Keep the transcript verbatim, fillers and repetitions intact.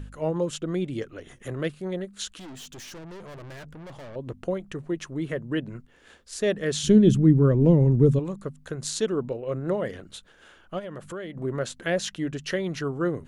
almost immediately, and making an excuse to show me on a map in the hall the point to which we had ridden, said as soon as we were alone, with a look of considerable annoyance, "I am afraid we must ask you to change your room."